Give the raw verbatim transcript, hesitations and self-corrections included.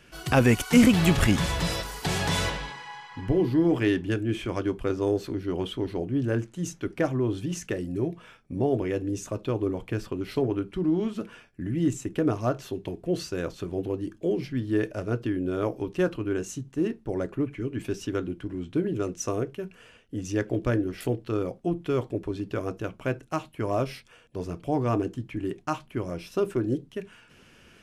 avec Éric Dupri. Bonjour et bienvenue sur Radio Présence où je reçois aujourd'hui l'altiste Carlos Vizcaíno, membre et administrateur de l'Orchestre de Chambre de Toulouse. Lui et ses camarades sont en concert ce vendredi onze juillet à vingt et une heures au Théâtre de la Cité pour la clôture du Festival de Toulouse deux mille vingt-cinq. Ils y accompagnent le chanteur, auteur, compositeur, interprète Arthur H dans un programme intitulé Arthur H Symphonique.